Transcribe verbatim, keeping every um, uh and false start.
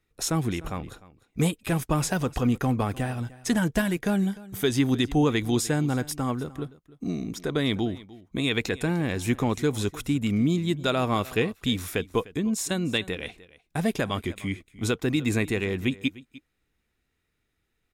sans vous les prendre. Mais quand vous pensez à votre premier compte bancaire, tu sais, dans le temps à l'école, là, vous faisiez vos dépôts avec vos scènes dans la petite enveloppe. Hum, c'était bien beau. Mais avec le temps, ce vieux compte-là vous a coûté des milliers de dollars en frais, puis vous ne faites pas une scène d'intérêt. Avec la Banque Q, vous obtenez des intérêts élevés et